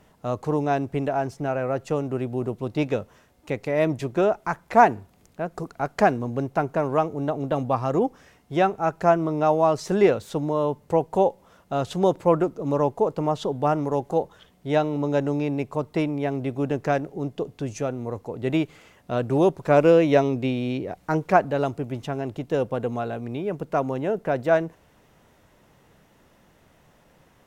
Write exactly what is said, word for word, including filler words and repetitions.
uh, kurungan pindaan senarai racun dua ribu dua puluh tiga. K K M juga akan uh, akan membentangkan rang undang-undang baharu yang akan mengawal selia semua pokok uh, semua produk merokok termasuk bahan merokok yang mengandungi nikotin yang digunakan untuk tujuan merokok. Jadi dua perkara yang diangkat dalam perbincangan kita pada malam ini. Yang pertamanya, kerajaan